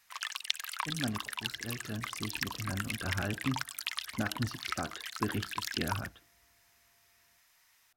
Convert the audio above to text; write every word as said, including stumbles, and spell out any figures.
Wenn meine Großeltern sich miteinander unterhalten, schnacken sie platt, berichtet Gerhard.